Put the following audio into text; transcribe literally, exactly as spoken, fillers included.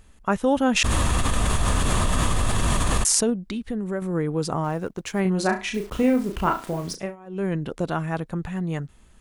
I thought I should. So deep in reverie was I that the train was actually clear of the platforms ere I learned that I had a companion.